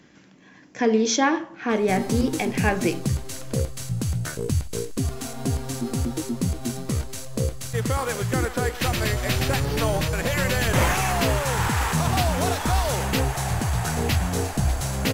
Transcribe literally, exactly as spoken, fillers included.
Khalisha, Haryati and Haziq. You felt it was going to take something exceptional, and here it is. Oh, oh what a goal!